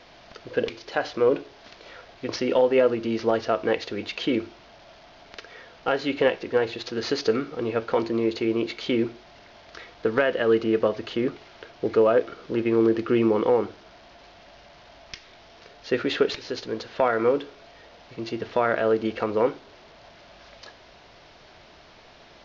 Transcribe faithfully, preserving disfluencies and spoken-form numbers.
and put it into test mode, you can see all the L E Ds light up next to each queue. As you connect igniters to the system and you have continuity in each queue, the red L E D above the queue will go out, leaving only the green one on. So if we switch the system into fire mode, you can see the fire L E D comes on.